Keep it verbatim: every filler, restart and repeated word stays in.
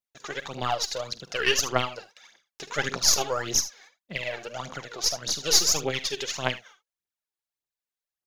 critical milestones, but there is around the, the critical summaries and the non-critical summaries. So this is a way to define